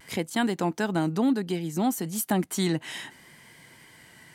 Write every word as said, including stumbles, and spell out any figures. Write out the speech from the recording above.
chrétiens détenteurs d'un don de guérison se distinguent-ils ?